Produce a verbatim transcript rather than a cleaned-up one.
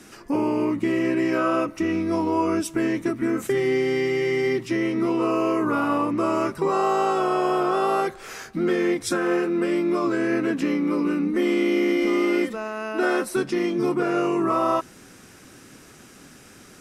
Oh, giddy up, jingle horse, pick up your feet, jingle around the clock. Mix and mingle in a jingling beat, that's the Jingle Bell Rock.